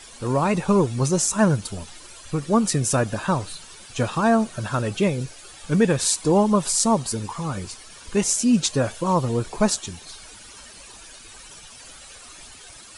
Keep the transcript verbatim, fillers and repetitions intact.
The ride home was a silent one, but once inside the house, Jehiel and Hannah Jane, amid a storm of sobs and cries, besieged their father with questions.